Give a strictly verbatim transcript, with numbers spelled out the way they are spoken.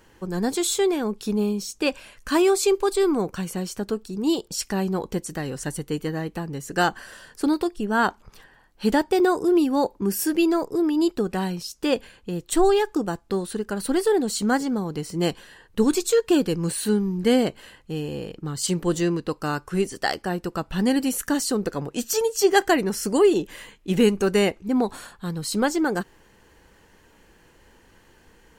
ななじゅっしゅうねんを記念して海洋シンポジウムを開催した時に司会のお手伝いをさせていただいたんですが、その時は隔ての海を結びの海にと題して、えー、町役場とそれからそれぞれの島々をですね、同時中継で結んで、えーまあ、シンポジウムとかクイズ大会とかパネルディスカッションとかも一日がかりのすごいイベントで、でもあの島々が